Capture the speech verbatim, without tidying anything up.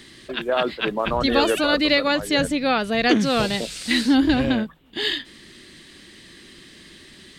gli altri, ma non ti possono dire qualsiasi cosa, hai ragione. eh.